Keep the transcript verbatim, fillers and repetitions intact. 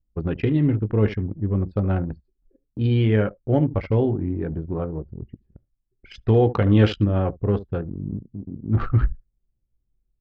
обозначение, между прочим, его национальности. И он пошел и обезглавил этого учителя. Что, конечно, просто...